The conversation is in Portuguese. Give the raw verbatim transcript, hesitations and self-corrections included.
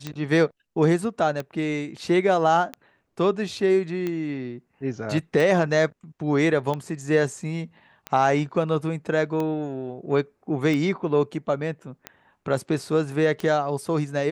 de ver o resultado, né? Porque chega lá todo cheio de, de Exato. terra, né? Poeira, vamos se dizer assim. Aí quando tu entrega o, o, e- o veículo, o equipamento para as pessoas ver aqui a- o sorriso, né?